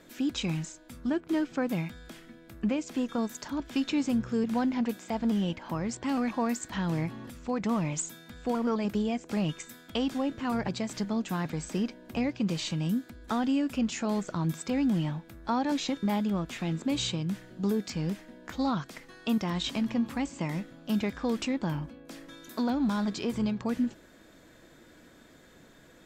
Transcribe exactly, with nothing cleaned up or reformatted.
Features. Look no further. This vehicle's top features include one hundred seventy-eight horsepower horsepower, four doors, four-wheel A B S brakes, eight-way power adjustable driver's seat, air conditioning, audio controls on steering wheel, auto-shift manual transmission, Bluetooth, clock, in-dash and compressor, intercooled turbo. Low mileage is an important